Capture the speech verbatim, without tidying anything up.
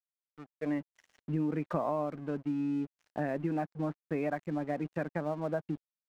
di un ricordo, di ehm, di un'atmosfera che magari cercavamo da